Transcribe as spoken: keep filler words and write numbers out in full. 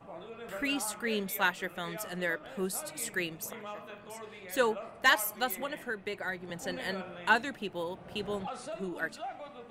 pre-Scream slasher films and there are post-Scream slasher films. So that's that's one of her big arguments, and, and other people, people who are